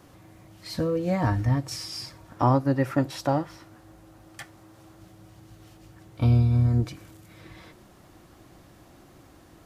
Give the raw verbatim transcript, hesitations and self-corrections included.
So yeah, that's all the different stuff. And